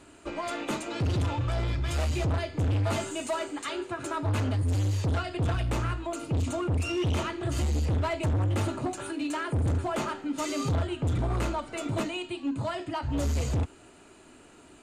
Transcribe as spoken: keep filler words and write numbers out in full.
Wir wollten, wir wollten, wir wollten einfach mal woanders hin. Weil wir Leute haben uns nicht wohl gefühlt, wie andere sind. Weil wir ohne zu koksen die Nase zu voll hatten von dem volligen Posen auf den proletigen Trollplatten und den